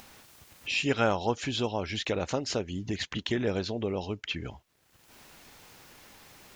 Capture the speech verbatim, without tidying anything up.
Shearer refusera jusqu'à la fin de sa vie d'expliquer les raisons de leur rupture.